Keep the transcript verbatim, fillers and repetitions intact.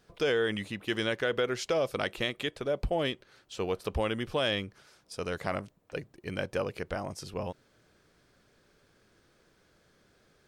up there and you keep giving that guy better stuff and I can't get to that point, so what's the point of me playing? So they're kind of like in that delicate balance as well.